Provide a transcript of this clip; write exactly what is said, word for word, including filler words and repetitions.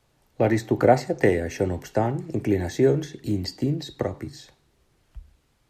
L'aristocràcia té, això no obstant, inclinacions i instints propis.